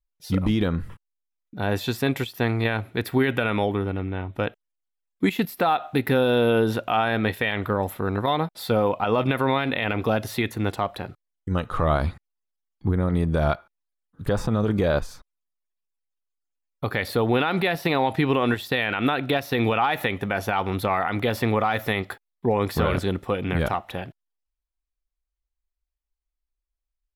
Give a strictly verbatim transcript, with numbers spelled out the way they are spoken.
So, you beat him. Uh, it's just interesting. Yeah, it's weird that I'm older than him now, but we should stop because I am a fangirl for Nirvana. So I love Nevermind, and I'm glad to see it's in the top ten. You might cry. We don't need that. Guess another guess. Okay, so when I'm guessing, I want people to understand, I'm not guessing what I think the best albums are. I'm guessing what I think Rolling Stone right. is going to put in their yeah. top ten.